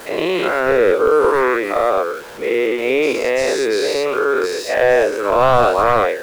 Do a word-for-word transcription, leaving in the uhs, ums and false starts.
A